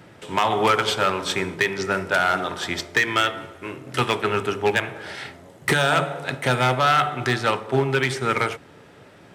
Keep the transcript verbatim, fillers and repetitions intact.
malwares, els intents d'entrar en el sistema, tot el que nosaltres vulguem, que quedava des del punt de vista de responsabilitat